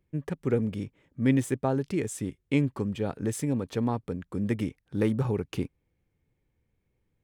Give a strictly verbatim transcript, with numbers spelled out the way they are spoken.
ꯑꯅꯟꯊꯄꯨꯔꯝꯒꯤ municipality ꯑꯁꯤ ꯏꯪ ꯀꯨꯝꯖꯥ ꯂꯤꯁꯤꯡ ꯑꯃ ꯆꯃꯥꯄꯟ ꯀꯨꯟꯗꯒꯤ ꯂꯩꯕ ꯍꯧꯔꯛꯈꯤ꯫